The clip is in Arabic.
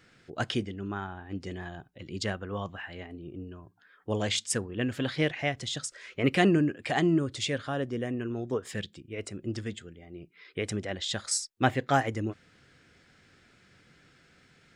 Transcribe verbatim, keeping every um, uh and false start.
وأكيد إنه ما عندنا الإجابة الواضحة يعني إنه والله إيش تسوي، لأنه في الأخير حياة الشخص يعني كأنه كأنه تشير خالد لأنه الموضوع فردي يعتمد individual يعني يعتمد على الشخص، ما في قاعدة م...